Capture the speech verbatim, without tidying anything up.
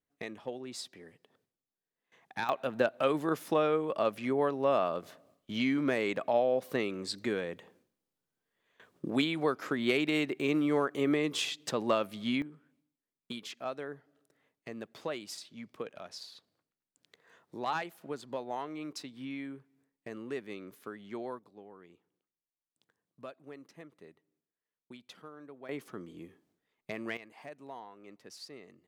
and Holy Spirit. Out of the overflow of your love, you made all things good. We were created in your image to love you, each other, and the place you put us. Life was belonging to you and living for your glory. But when tempted, we turned away from you and ran headlong into sin